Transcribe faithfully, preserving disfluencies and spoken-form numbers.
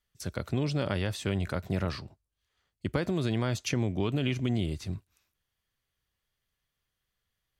как нужно, а я все никак не рожу. И поэтому занимаюсь чем угодно, лишь бы не этим.